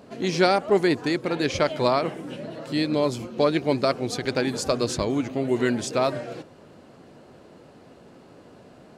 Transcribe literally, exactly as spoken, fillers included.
E já aproveitei para deixar claro que nós podem contar com a Secretaria de Estado da Saúde, com o Governo do Estado,